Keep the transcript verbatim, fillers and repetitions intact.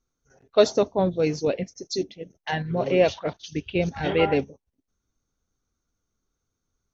Coastal convoys were instituted and more aircraft became available.